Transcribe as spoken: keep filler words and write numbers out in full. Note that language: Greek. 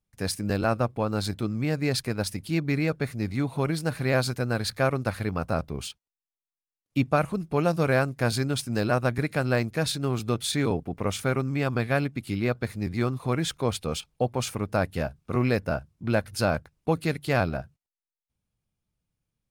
στην Ελλάδα που αναζητούν μια διασκεδαστική εμπειρία παιχνιδιού χωρίς να χρειάζεται να ρισκάρουν τα χρήματά τους. Υπάρχουν πολλά δωρεάν καζίνο στην Ελλάδα. Greek Online Casinos τελεία co που προσφέρουν μια μεγάλη ποικιλία παιχνιδιών χωρίς κόστος, όπως φρουτάκια, ρουλέτα, blackjack, πόκερ και άλλα.